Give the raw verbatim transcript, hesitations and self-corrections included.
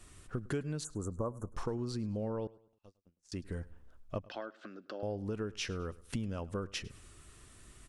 Her goodness was above the prosy moral husband seeker, apart from the dull literature of female virtue.